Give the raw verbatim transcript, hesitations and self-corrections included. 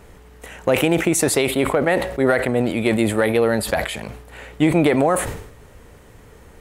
Like any piece of safety equipment, we recommend that you give these regular inspection. You can get more